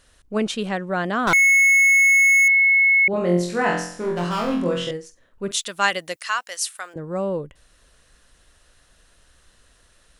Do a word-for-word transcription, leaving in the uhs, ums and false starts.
When she had run up, a woman's dress through the holly bushes, which divided the coppice from the road.